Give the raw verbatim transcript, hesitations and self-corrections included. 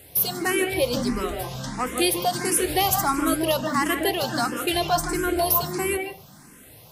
मौसुमी फेरी अठाईस तारिख सुधा समग्र भारत दक्षिण पश्चिम मौसुमी